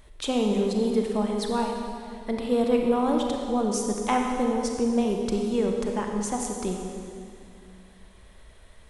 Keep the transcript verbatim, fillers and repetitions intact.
Change was needed for his wife, and he had acknowledged at once that everything must be made to yield to that necessity.